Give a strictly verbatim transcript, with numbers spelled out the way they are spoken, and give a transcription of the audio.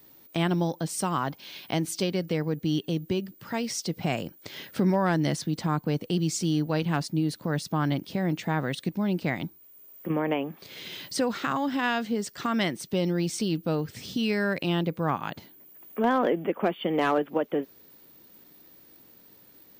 Animal Assad and stated there would be a big price to pay. For more on this, we talk with A B C White House News correspondent Karen Travers. Good morning, Karen. Good morning. So how have his comments been received both here and abroad? Well, the question now is what does